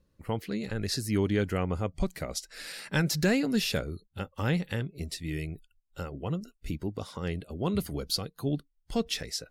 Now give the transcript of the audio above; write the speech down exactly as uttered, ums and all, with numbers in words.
Kronfli, and this is the Audio Drama Hub podcast. And today on the show, uh, I am interviewing uh, one of the people behind a wonderful website called Podchaser.